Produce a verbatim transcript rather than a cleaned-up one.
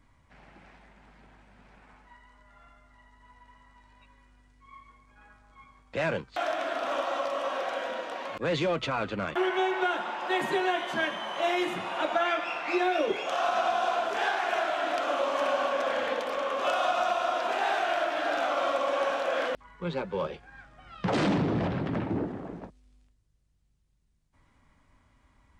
Parents, where's your child tonight? Remember, this election is about you! Where's that boy?